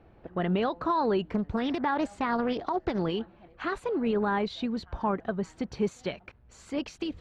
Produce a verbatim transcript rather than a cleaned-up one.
When a male colleague complained about his salary openly, Hassan realized she was part of a statistic. sixty